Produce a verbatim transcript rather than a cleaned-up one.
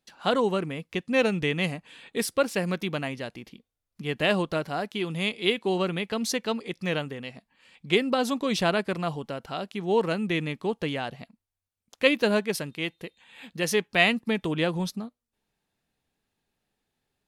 हर over में कितने run देने हैं इस पर सहमति बनाई जाती थी। यह तय होता था कि उन्हें एक ओवर में कम से कम इतने रन देने हैं। गेंदबाजों को इशारा करना होता था कि वो रन देने को तैयार हैं। कई तरह के संकेत थे, जैसे पैंट में तौलिया घूंसना,